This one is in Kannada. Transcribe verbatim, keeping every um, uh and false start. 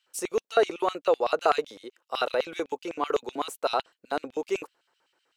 ಸಿಗುತ್ತಾ ಇಲ್ವಾ ಅಂತ ವಾದ ಆಗಿ ಆ ರೈಲ್ವೆ ಬುಕಿಂಗ್ ಮಾಡೋ ಗುಮಾಸ್ತ ನನ್ ಬುಕಿಂಗ್